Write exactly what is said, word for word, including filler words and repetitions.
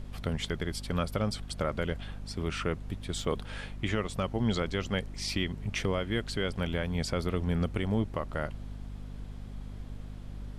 в том числе тридцать иностранцев, пострадали свыше пятисот. Еще раз напомню, задержаны семь человек. Связаны ли они со взрывами напрямую, пока